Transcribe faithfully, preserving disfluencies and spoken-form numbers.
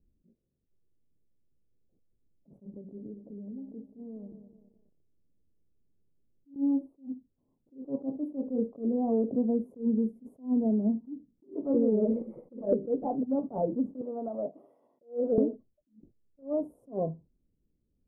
Seperti itu ya, gitu. Nossa, se qualquer pessoa que eu escolher, a outra vai ser injustiçada, né? Tipo assim, coitado do meu pai, que escolheu meu namorado. Uhum. Olha só.